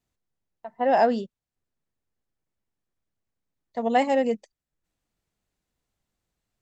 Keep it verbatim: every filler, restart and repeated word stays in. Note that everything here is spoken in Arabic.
طب حلو قوي. طب والله حلو جدا.